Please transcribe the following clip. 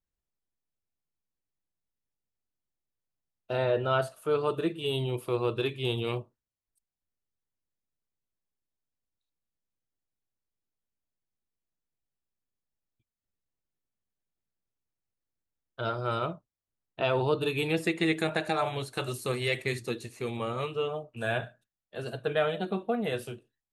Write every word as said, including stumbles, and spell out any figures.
É, não, acho que foi o Rodriguinho, foi o Rodriguinho. Aham. É, o Rodriguinho, eu sei que ele canta aquela música do Sorria que eu estou te filmando, né? Essa também é a única que eu conheço.